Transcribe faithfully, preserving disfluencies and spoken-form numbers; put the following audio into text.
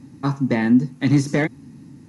South Bend, and his parents